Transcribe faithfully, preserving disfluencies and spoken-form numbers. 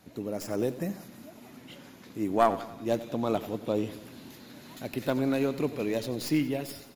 tu brazalete y wow, ya te toma la foto ahí. Aquí también hay otro, pero ya son sillas.